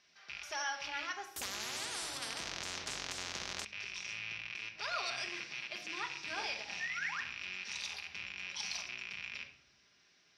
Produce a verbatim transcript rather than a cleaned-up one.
So, can I have a... Oh, it's not good.